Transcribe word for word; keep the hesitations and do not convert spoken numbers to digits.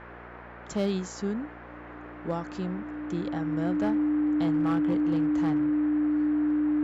Tae-soon, Joaquim D'Almeida, and Margaret Leng Tan.